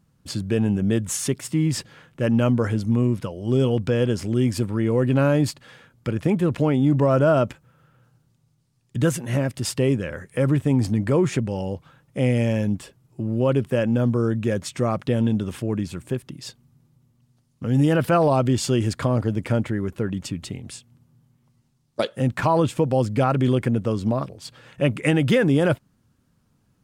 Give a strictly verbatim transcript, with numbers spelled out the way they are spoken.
This has been in the mid sixties. That number has moved a little bit as leagues have reorganized. But I think to the point you brought up, it doesn't have to stay there. Everything's negotiable. And what if that number gets dropped down into the forties or fifties? I mean, the N F L obviously has conquered the country with thirty-two teams. Right. And college football's got to be looking at those models. And, and again, the N F L